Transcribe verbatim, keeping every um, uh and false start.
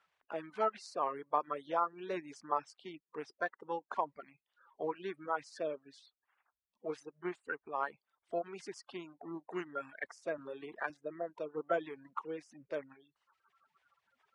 I'm very sorry, but my young ladies must keep respectable company, or leave my service, was the brief reply, for Missus King grew grimmer externally as the mental rebellion increased internally.